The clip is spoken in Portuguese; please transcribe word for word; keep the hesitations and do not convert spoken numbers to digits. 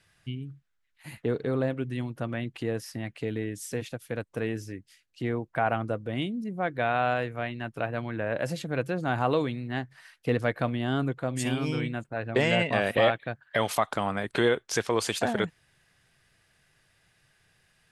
E eu, eu lembro de um também que é assim, aquele Sexta-feira treze que o cara anda bem devagar e vai indo atrás da mulher. É Sexta-feira treze Não, é Halloween, né? Que ele vai caminhando, caminhando, Sim, indo atrás da mulher bem, com a é, é, faca. é um facão, né? Que eu- você falou É, sexta-feira